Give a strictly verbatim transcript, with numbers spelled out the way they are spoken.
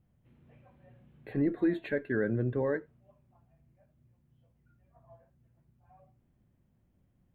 Can you please check your inventory?